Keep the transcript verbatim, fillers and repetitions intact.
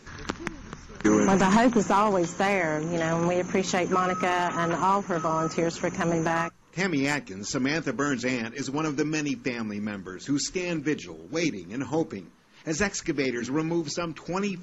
Well, the hope is always there, you know, and we appreciate Monica and all of her volunteers for coming back. Tammy Atkins, Samantha Burns' aunt, is one of the many family members who stand vigil, waiting and hoping, as excavators remove some twenty